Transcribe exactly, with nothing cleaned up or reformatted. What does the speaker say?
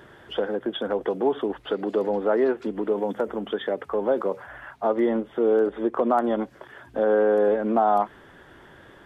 trzech elektrycznych autobusów, przebudową zajezdni, budową centrum przesiadkowego, a więc z wykonaniem na